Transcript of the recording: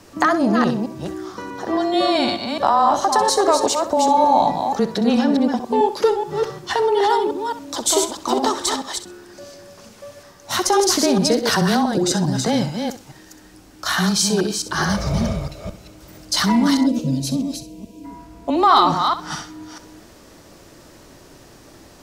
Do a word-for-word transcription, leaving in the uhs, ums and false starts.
따님이 할머니 나 화장실 가고 싶어 그랬더니 할머니가 어 그래 할머니랑 같이 갔다 오자. 화장실에 이제 다녀오셨는데 간시 아내분은 장모님 보면서 엄마